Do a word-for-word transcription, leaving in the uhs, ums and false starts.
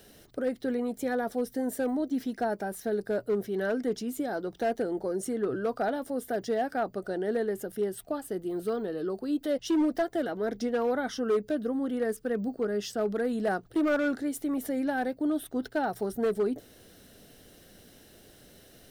Proiectul inițial a fost însă modificat astfel că, în final, decizia adoptată în Consiliul Local a fost aceea ca păcănelele să fie scoase din zonele locuite și mutate la marginea orașului pe drumurile spre București sau Brăila. Primarul Cristi Miseila a recunoscut că a fost nevoit